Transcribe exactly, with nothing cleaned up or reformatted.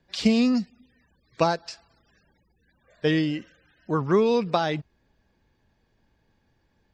king, but they were ruled by